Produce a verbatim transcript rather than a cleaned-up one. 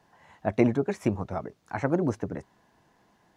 টেলিটকের সিম হতে হবে। আশা করি বুঝতে পেরেছি।